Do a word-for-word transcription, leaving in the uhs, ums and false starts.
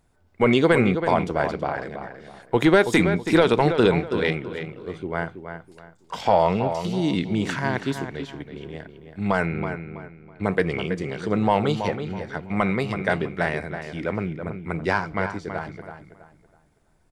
วันนี้ก็เป็นตอนสบายๆนะครับผมคิดว่าสิ่งที่เราจะต้องเตือนตัวเองอยู่ก็คือว่าของที่มีค่าที่สุดในชีวิตนี้เนี่ยมันมันเป็นอย่างนี้จริงๆคือมันมองไม่เห็นนะครับมันไม่เห็นการเปลี่ยนแปลงทันทีแล้วมันมันมันยากมากที่จะได้